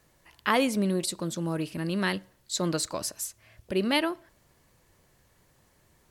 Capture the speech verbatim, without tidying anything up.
a disminuir su consumo de origen animal son dos cosas. Primero,